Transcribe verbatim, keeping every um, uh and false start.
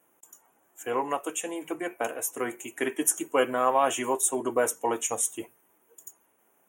Film natočený v době perestrojky kriticky pojednává život soudobé společnosti.